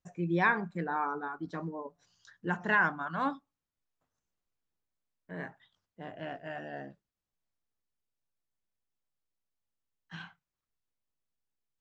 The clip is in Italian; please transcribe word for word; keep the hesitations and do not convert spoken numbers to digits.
scrivi anche la, la diciamo, la trama, no? Eh, eh, eh, eh.